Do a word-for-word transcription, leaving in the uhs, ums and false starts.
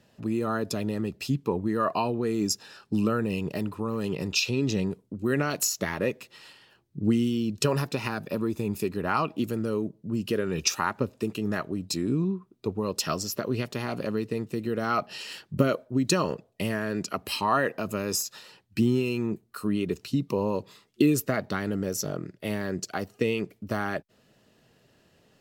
We are a dynamic people. We are always learning and growing and changing. We're not static. We don't have to have everything figured out, even though we get in a trap of thinking that we do. The world tells us that we have to have everything figured out, but we don't. And a part of us being creative people is that dynamism. And I think that